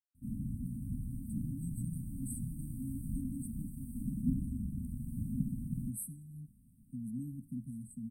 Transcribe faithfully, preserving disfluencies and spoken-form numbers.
With compassion,